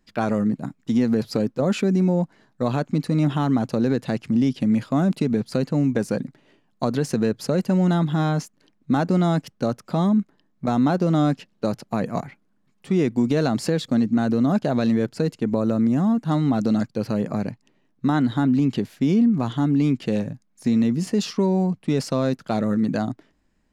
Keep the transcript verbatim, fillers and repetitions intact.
قرار میدم. دیگه وبسایت دار شدیم و راحت میتونیم هر مطالب تکمیلی که میخوایم توی وبسایتمون بذاریم. آدرس وبسایتمون هم هست مدوناک دات کام و مدوناک دات آی آر. توی گوگل هم سرچ کنید مدوناک، اولین وبسایتی که بالا میاد همون مدوناک دات آی آر. من هم لینک فیلم و هم لینک زیرنویسش رو توی سایت قرار میدم.